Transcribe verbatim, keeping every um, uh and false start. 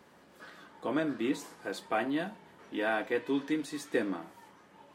Com hem vist, a Espanya hi ha aquest últim sistema.